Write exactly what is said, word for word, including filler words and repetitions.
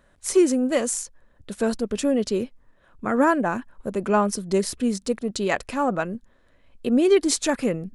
Seizing this, the first opportunity, Miranda, with a glance of displeased dignity at Caliban, immediately struck in,